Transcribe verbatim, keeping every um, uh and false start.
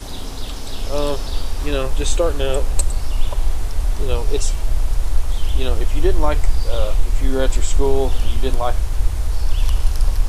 uh, you know, just starting out, you know, it's, you know, if you didn't like, uh, if you were at your school and you didn't like